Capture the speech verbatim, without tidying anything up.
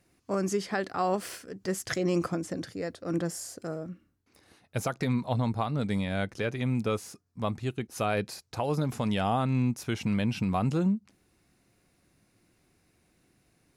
und sich halt auf das Training konzentriert. Und das äh Er sagt ihm auch noch ein paar andere Dinge. Er erklärt ihm, dass Vampire seit Tausenden von Jahren zwischen Menschen wandeln.